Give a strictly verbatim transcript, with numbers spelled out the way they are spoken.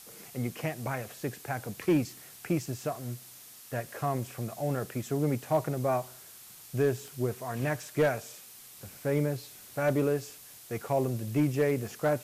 And you can't buy a six-pack of peace. Peace is something that comes from the owner of peace. So we're going to be talking about this with our next guest, the famous, fabulous, they call him the D J, the scratch